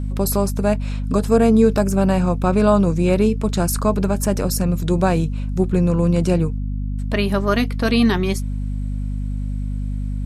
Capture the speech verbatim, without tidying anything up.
V posolstve k otvoreniu tzv. Pavilónu viery počas C O P dvadsaťosem v Dubaji v uplynulú nedeľu. V príhovore, ktorý na mieste